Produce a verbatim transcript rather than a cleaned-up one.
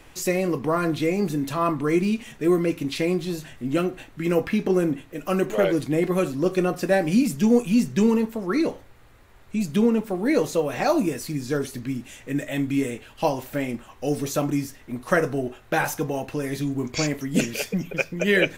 saying LeBron James and Tom Brady, they were making changes, and young, you know, people in, in underprivileged right. neighborhoods looking up to them. He's doing he's doing it for real. He's doing it for real. So hell yes, he deserves to be in the N B A Hall of Fame over some of these incredible basketball players who've been playing for years and years and years.